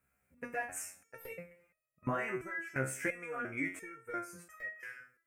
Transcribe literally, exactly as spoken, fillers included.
But that's, I think, my impression of streaming on YouTube versus Twitch.